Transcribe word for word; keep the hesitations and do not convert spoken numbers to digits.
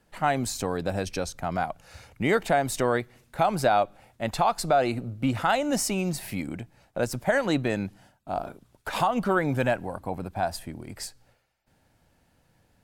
Times story that has just come out. New York Times story comes out and talks about a behind-the-scenes feud that has apparently been uh, conquering the network over the past few weeks.